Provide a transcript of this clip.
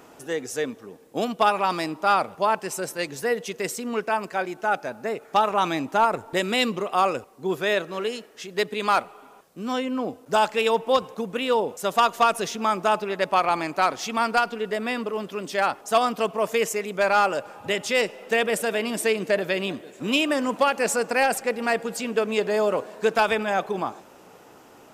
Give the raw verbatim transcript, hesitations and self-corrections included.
De exemplu, un parlamentar poate să se exercite simultan calitatea de parlamentar, de membru al guvernului și de primar. Noi nu. Dacă eu pot cu brio să fac față și mandatului de parlamentar și mandatului de membru într-un C A sau într-o profesie liberală, de ce trebuie să venim să intervenim? Nimeni nu poate să trăiască din mai puțin de o mie de euro cât avem noi acum.